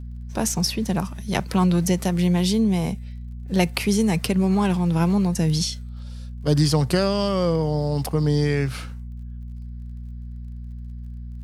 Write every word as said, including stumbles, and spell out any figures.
passe ensuite? Alors, il y a plein d'autres étapes, j'imagine, mais la cuisine, à quel moment elle rentre vraiment dans ta vie? Bah, disons que euh, entre mes...